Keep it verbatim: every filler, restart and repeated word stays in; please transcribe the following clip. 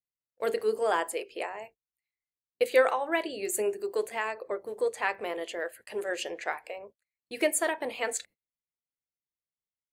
or the Google Ads A P I. If you're already using the Google Tag or Google Tag Manager for conversion tracking, you can set up enhanced